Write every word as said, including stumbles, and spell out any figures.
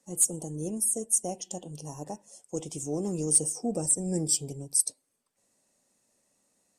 Als Unternehmenssitz, Werkstatt und Lager wurde die Wohnung Josef Hubers in München genutzt.